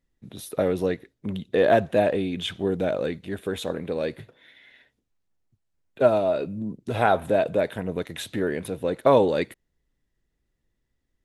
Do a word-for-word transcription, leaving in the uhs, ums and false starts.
Just I was like at that age where that like you're first starting to like uh have that that kind of like experience of like, oh, like